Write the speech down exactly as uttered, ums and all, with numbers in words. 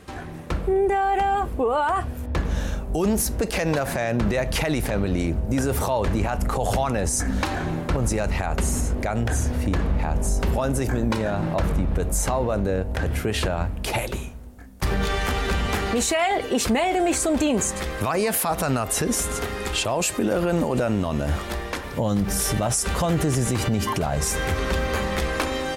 Uns bekennender Fan der Kelly Family. Diese Frau, die hat Cojones und sie hat Herz, ganz viel Herz. Freuen sich mit mir auf die bezaubernde Patricia Kelly. Michelle, ich melde mich zum Dienst. War Ihr Vater Narzisst, Schauspielerin oder Nonne? Und was konnte sie sich nicht leisten?